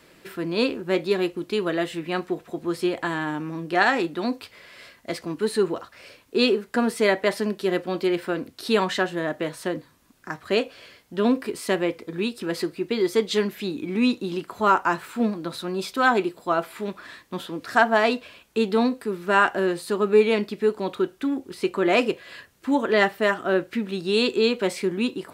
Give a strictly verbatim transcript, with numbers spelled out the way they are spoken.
va dire écoutez, voilà, je viens pour proposer un manga et donc est-ce qu'on peut se voir? Et comme c'est la personne qui répond au téléphone qui est en charge de la personne après, donc ça va être lui qui va s'occuper de cette jeune fille. Lui, il y croit à fond dans son histoire, il y croit à fond dans son travail et donc va euh, se rebeller un petit peu contre tous ses collègues pour la faire euh, publier, et parce que lui, il